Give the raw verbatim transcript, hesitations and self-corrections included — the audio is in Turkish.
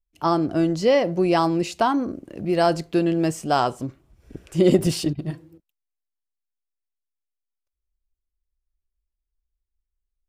an önce bu yanlıştan birazcık dönülmesi lazım diye düşünüyorum.